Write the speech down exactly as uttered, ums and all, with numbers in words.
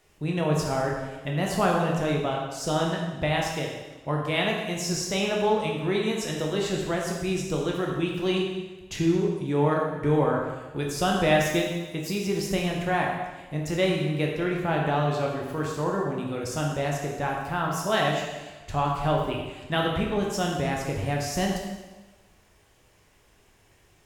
We know it's hard, and that's why I want to tell you about Sun Basket. Organic and sustainable ingredients and delicious recipes delivered weekly to your door. With Sun Basket, it's easy to stay on track. And today you can get thirty-five dollars off your first order when you go to sunbasket.com slash talk healthy. Now the people at Sun Basket have sent